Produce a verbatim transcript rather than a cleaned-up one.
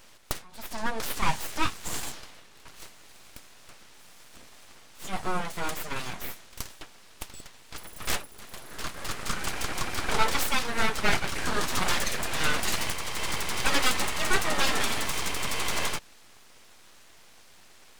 just amongst five steps through all of those layers. And I'm just saying around about the contact of that. And again, you want to wait